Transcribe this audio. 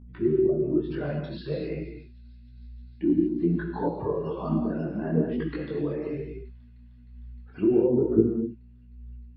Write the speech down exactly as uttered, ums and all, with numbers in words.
If what he was trying to say, do you think Corporal Hunwell managed to get away? Through all the good